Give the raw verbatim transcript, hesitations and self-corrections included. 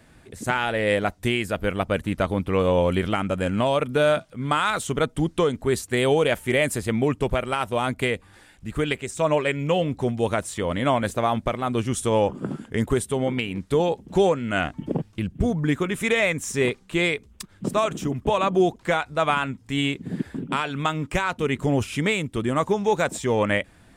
Sale l'attesa per la partita contro l'Irlanda del Nord, ma soprattutto in queste ore a Firenze si è molto parlato anche di quelle che sono le non convocazioni, no? Ne stavamo parlando giusto in questo momento, con il pubblico di Firenze che storce un po' la bocca davanti al mancato riconoscimento di una convocazione